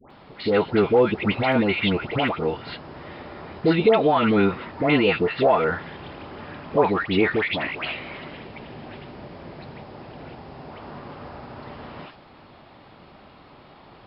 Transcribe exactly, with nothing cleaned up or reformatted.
so to avoid the contamination with the chemicals. So you don't want to move any of this water over to your fish tank.